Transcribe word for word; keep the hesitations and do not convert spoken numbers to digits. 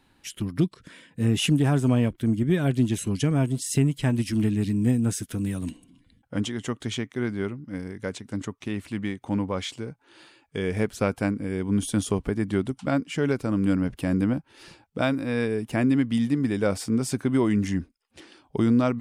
durduk. Ee, şimdi her zaman yaptığım gibi Erdinç'e soracağım. Erdinç, seni kendi cümlelerinle nasıl tanıyalım? Öncelikle çok teşekkür ediyorum. Ee, gerçekten çok keyifli bir konu başlığı. Ee, hep zaten e, bunun üstüne sohbet ediyorduk. Ben şöyle tanımlıyorum hep kendimi. Ben e, kendimi bildim bileli aslında sıkı bir oyuncuyum. Oyunlar